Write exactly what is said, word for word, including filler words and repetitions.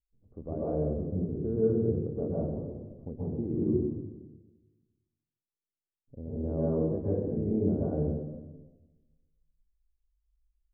provided conservative about zero point two. And now check the machine time.